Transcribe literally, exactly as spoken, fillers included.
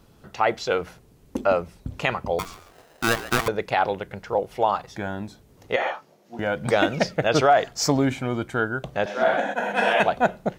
types of of chemicals for the cattle to control flies. Guns. Yeah. We got guns. That's right. Solution with a trigger. That's right. Exactly.